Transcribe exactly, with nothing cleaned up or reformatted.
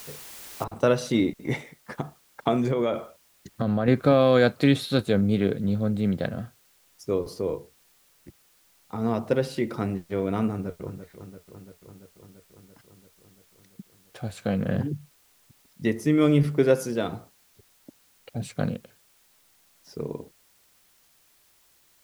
新しいか感情が、まあ、マリカをやってる人たちを見る日本人みたいな。そうそう。あの新しい感情が何なんだろう。確かにね。絶妙に複雑じゃん。確かに。そう。